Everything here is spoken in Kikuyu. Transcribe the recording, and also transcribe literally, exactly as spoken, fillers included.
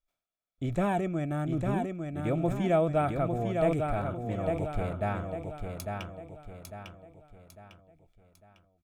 Ithaa rimwe na nuthu nĩrĩo mũbira ũthakagwo ndagĩka mĩrongo kenda.